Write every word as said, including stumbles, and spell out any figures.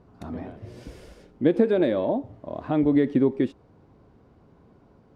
아멘. 몇 해 전에요, 어, 한국의 기독교